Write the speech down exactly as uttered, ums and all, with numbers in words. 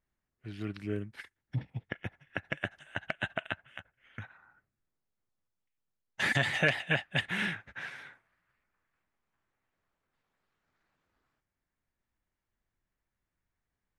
Özür dilerim.